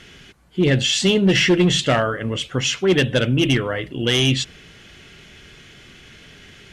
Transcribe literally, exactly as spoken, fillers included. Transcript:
He had seen the shooting star and was persuaded that a meteorite lay